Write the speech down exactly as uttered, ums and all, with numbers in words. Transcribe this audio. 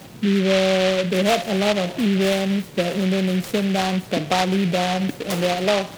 We were, they had a lot of events, the Indonesian dance, the Bali dance, and there are a lot of